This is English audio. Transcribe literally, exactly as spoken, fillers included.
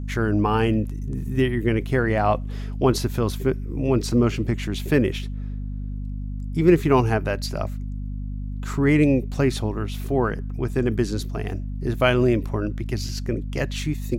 in mind that you're going to carry out once the film's fi- once the motion picture is finished. Even if you don't have that stuff, creating placeholders for it within a business plan is vitally important because it's going to get you thinking